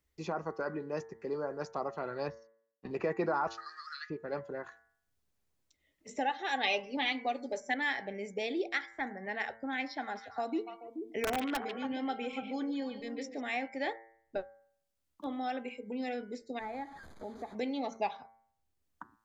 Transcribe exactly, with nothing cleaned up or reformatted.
انتيش عارفه تقابلي الناس، تتكلمي عن الناس، تعرفي على ناس، ان كده كده عارفه في كلام في الاخر. الصراحة أنا هيجي معاك برضو، بس أنا بالنسبة لي أحسن من إن أنا أكون عايشة مع صحابي اللي هم بيقولوا إن هم بيحبوني وبينبسطوا معايا وكده، هم ولا بيحبوني ولا بينبسطوا معايا ومصاحبيني مصلحة.